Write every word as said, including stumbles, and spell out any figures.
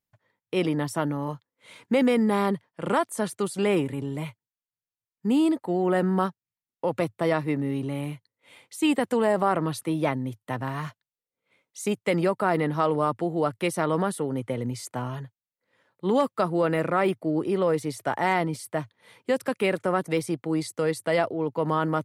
Elina sanoo. Me mennään ratsastusleirille. Niin kuulemma, opettaja hymyilee. Siitä tulee varmasti jännittävää. Sitten jokainen haluaa puhua kesälomasuunnitelmistaan. Luokkahuone raikuu iloisista äänistä, jotka kertovat vesipuistoista ja ulkomaanmatkoista